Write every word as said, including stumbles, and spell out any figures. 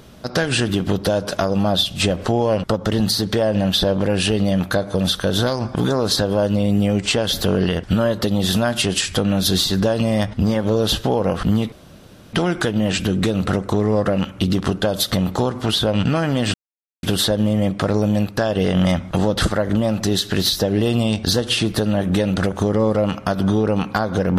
а также депутат Алмаз Джапуа по принципиальным соображениям, как он сказал, в голосовании не участвовали. Но это не значит, что на заседании не было споров. Не только между генпрокурором и депутатским корпусом, но и между самими парламентариями. Вот фрагменты из представлений, зачитанных генпрокурором Адгуром Агарбаевым.